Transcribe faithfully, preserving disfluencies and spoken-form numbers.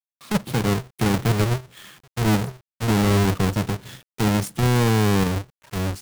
pero creo que no, no, no lo mejorcito. He visto,